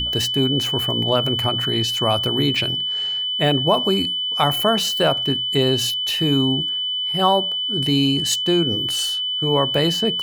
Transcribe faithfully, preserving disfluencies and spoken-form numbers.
The students were from eleven countries throughout the region. And what we, our first step is to help the students who are basically